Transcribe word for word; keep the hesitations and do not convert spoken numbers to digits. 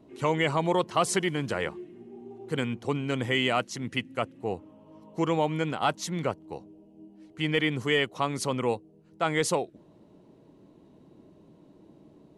경외함으로 다스리는 자여, 그는 돋는 해의 아침 빛 같고 구름 없는 아침 같고 비 내린 후의 광선으로 땅에서